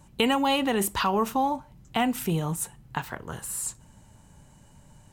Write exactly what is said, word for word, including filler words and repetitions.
in a way that is powerful and feels effortless.